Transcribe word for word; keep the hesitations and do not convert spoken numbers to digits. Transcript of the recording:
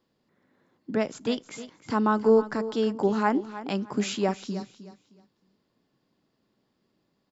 Breadsticks, Tamago Kake Gohan and Kushiyaki